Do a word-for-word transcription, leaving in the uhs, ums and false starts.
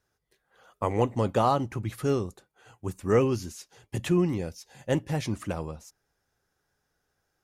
I want my garden to be filled with roses, petunias, and passion flowers.